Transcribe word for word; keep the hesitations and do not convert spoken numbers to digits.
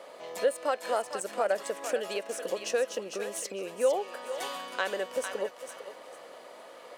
This podcast is a product of Trinity Episcopal Church in Greece, New York. I'm an Episcopal...